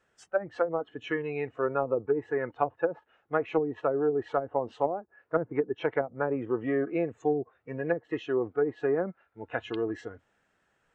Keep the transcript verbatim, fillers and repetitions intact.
Thanks so much for tuning in for another B C M Tough Test. Make sure you stay really safe on site. Don't forget to check out Matty's review in full in the next issue of B C M, and we'll catch you really soon.